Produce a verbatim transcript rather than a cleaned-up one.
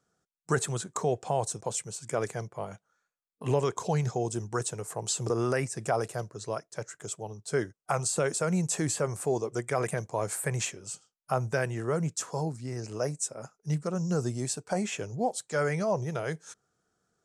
Britain was a core part of the Posthumus' Gallic Empire. A lot of the coin hoards in Britain are from some of the later Gallic emperors like Tetricus one and two. And so it's only in two seventy-four that the Gallic Empire finishes. And then you're only twelve years later and you've got another usurpation. What's going on, you know?